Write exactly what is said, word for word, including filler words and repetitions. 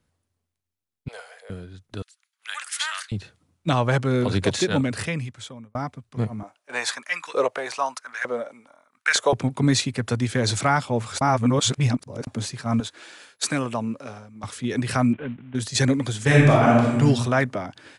Nee, uh, dat nee, bestaat niet. Nou, we hebben op dit uh, moment geen hypersone wapenprogramma. Nee. Er is geen enkel Europees land. En we hebben een PESCO-commissie. Ik heb daar diverse vragen over gesteld. Die gaan dus sneller dan uh, Mach vier. En die, gaan, uh, dus die zijn ook nog eens wendbaar en op een doel geleidbaar.